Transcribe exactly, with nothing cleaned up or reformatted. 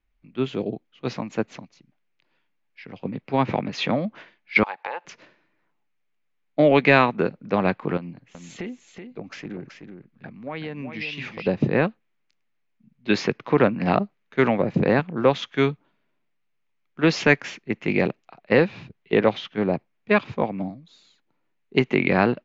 deux euros soixante-sept centimes. Je le remets pour information. Je répète. On regarde dans la colonne C, donc c'est le, le, la moyenne, la moyenne du chiffre d'affaires de cette colonne-là que l'on va faire lorsque le sexe est égal à F et lorsque la performance est égale